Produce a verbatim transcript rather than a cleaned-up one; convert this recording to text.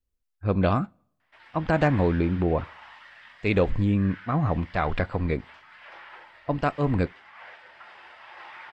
Hôm đó, ông ta đang ngồi luyện bùa thì đột nhiên máu họng trào ra không ngừng. Ông ta ôm ngực